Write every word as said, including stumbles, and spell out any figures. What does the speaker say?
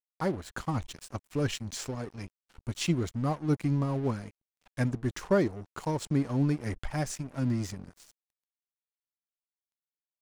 I was conscious of flushing slightly, but she was not looking my way, and the betrayal cost me only a passing uneasiness.